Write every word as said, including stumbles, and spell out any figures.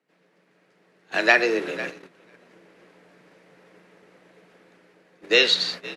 And that is the meaning. This